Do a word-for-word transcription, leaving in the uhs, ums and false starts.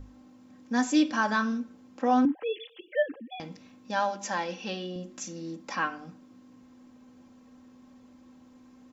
Nasi Padang, prawn chicken, and Yao Cai Hei Ji Tang.